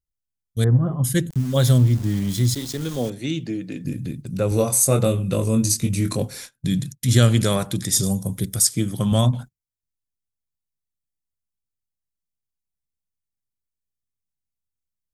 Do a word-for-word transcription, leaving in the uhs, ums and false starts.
Ouais, moi, en fait, moi, j'ai envie de, j'ai, j'ai j'ai même envie de, de, de, de- d'avoir ça dans, dans un disque dur, com- de, de- j'ai envie d'avoir toutes les saisons complètes parce que vraiment,